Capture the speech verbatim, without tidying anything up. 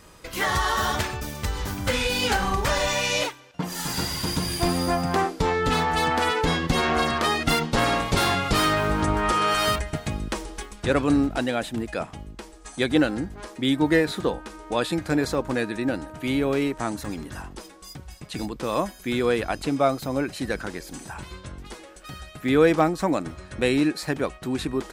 여러분 안녕하십니까? 여기는 미국의 수도 워싱턴에서 보내드리는 브이오에이 방송입니다. 지금부터 브이오에이 아침 방송을 시작하겠습니다. 브이오에이 방송은 매일 새벽 두 시부터